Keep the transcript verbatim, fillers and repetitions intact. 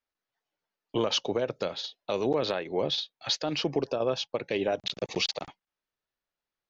Les cobertes, a dues aigües, estan suportades per cairats de fusta.